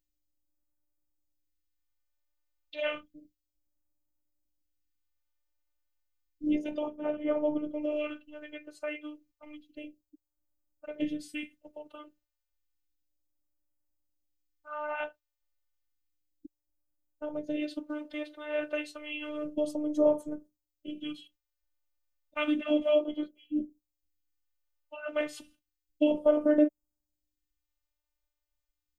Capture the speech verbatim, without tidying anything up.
E esse toque ao longo do color que já devia ter saído há muito tempo. Para que a gente se for voltando. Ah, não, mas aí é sobre o texto, né? Daí também eu gosto muito de off, né? Meu Deus. Ah, me deu o meu Deus. Ah, mas. Pô, para perder.